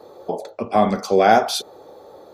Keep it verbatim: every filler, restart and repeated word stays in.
Upon the collapse